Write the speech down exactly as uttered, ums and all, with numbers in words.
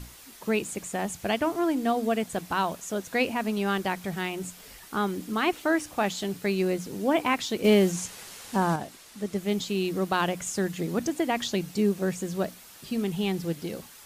great success, but I don't really know what it's about. So it's great having you on, Doctor Hines. Um, my first question for you is, what actually is uh, the Da Vinci robotic surgery? What does it actually do versus what human hands would do?